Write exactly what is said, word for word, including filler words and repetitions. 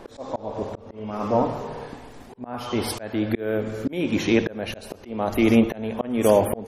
szakavatott a témában, másrészt pedig mégis érdemes ezt a témát érinteni, annyira fontos